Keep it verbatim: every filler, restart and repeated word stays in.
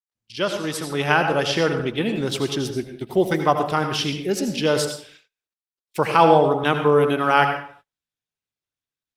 just recently had that I shared in the beginning of this, which is the, the cool thing about the time machine isn't just for how I'll remember and interact